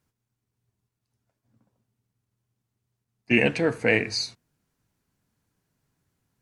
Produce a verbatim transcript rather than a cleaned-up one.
The interface